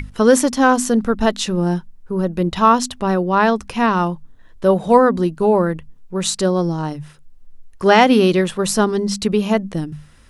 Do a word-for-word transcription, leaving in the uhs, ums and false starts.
Felicitas and Perpetua, who had been tossed by a wild cow, though horribly gored, were still alive. Gladiators were summoned to behead them.